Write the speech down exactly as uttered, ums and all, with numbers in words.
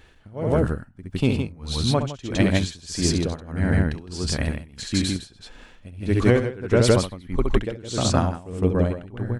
However, the king was much too anxious to see his daughter married to listen to any excuses, and he declared that the dress must be put together somehow for the bride to wear.